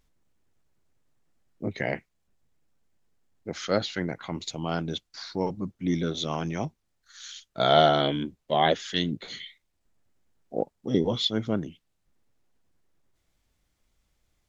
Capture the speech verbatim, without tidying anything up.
Okay. The first thing that comes to mind is probably lasagna. Um, but I think, oh, wait, what's so funny?